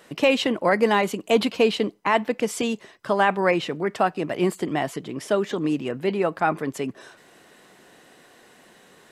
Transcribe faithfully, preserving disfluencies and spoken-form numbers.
Communication, organizing, education, advocacy, collaboration. We're talking about instant messaging, social media, video conferencing,